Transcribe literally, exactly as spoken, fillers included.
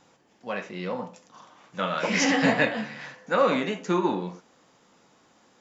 What if you don't? No, no, I'm just no, you need two.